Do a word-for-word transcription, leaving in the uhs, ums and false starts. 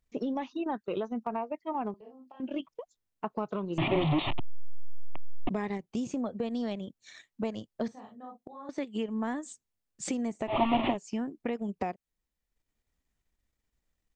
Sí, imagínate, las empanadas de camarón que son tan ricas a cuatro mil pesos. Baratísimo. Vení, vení, vení. O sea, no puedo seguir más sin esta conversación. Preguntar.